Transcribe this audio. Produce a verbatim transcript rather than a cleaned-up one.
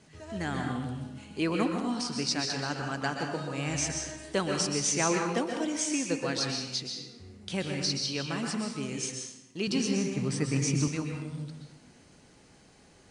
Não, eu não posso deixar de lado uma data como essa, tão especial e tão parecida com a gente. Quero neste dia, mais uma vez, lhe dizer que você tem sido meu mundo.